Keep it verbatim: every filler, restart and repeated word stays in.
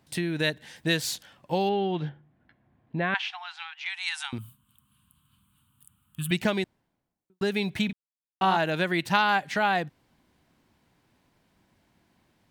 to that this old nationalism of Judaism is becoming the living people of God of every t- tribe.